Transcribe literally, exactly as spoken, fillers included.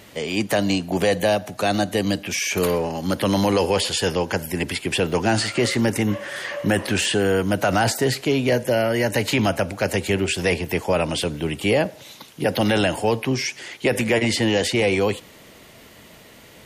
Ε, ήταν η κουβέντα που κάνατε με, τους, με τον ομόλογό σας εδώ κατά την επίσκεψη Ερντογάν σε σχέση με, την, με τους ε, μετανάστες και για τα, για τα κύματα που κατά καιρούς δέχεται η χώρα μας από την Τουρκία, για τον έλεγχό τους, για την καλή συνεργασία ή όχι.